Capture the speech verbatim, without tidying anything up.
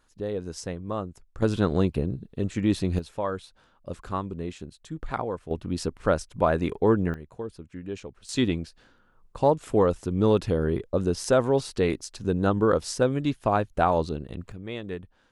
day of the same month, President Lincoln, introducing his farce of combinations too powerful to be suppressed by the ordinary course of judicial proceedings, called forth the military of the several states to the number of seventy-five thousand and commanded